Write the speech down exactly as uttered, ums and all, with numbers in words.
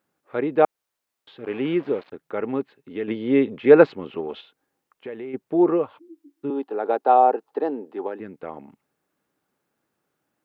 فریدہ یۄس ریلیز ٲسٕکھ کٔرمٕژ ییٚلہِ یہِ جیلس منٛز اوس، چلے پوٗرٕ سۭتۍ لگاتار ترٛٮ۪ن دیوالین تام۔